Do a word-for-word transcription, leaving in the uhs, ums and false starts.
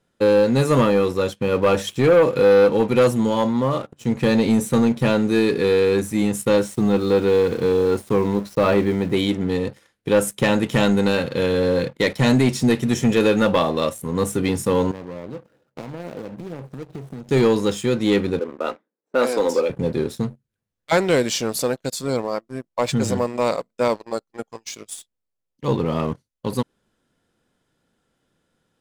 Ee, ne zaman yozlaşmaya başlıyor? Ee, o biraz muamma. Çünkü hani insanın kendi e, zihinsel sınırları, e, sorumluluk sahibi mi değil mi? Biraz kendi kendine, e, ya kendi içindeki düşüncelerine bağlı aslında. Nasıl bir insan olduğuna bağlı. Ama e, bir noktada kesinlikle yozlaşıyor diyebilirim ben. Sen son Evet. olarak ne diyorsun? Ben de öyle düşünüyorum. Sana katılıyorum abi. Hı Başka hı. zamanda bir daha bunun hakkında konuşuruz. Olur abi. O zaman